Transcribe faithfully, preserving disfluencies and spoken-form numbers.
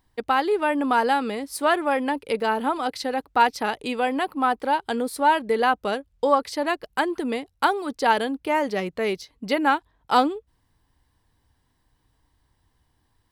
नेपाली वर्णमालामे स्वर वर्णक एगारहम अक्षरक पाछा ई वर्णक मात्रा अनुस्वार देला पर ओ अक्षरक अन्तमे अं उच्चारण कयल जाइत अछि जेना अं।